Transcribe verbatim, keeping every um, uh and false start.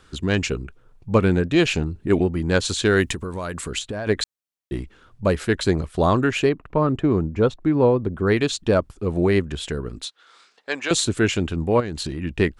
as mentioned, but in addition, it will be necessary to provide for static stability by fixing a flounder-shaped pontoon just below the greatest depth of wave disturbance, and just sufficient in buoyancy to take